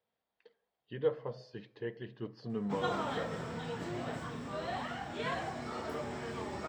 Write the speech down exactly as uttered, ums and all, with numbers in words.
Jeder fasst sich täglich Dutzende Male an die Eier.